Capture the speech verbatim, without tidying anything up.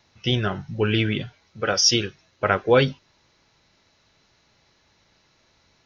Argentina, Bolivia, Brasil, Paraguay